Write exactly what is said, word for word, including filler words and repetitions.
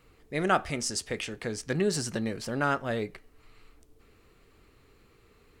maybe not paints this picture, because the news is the news. They're not like,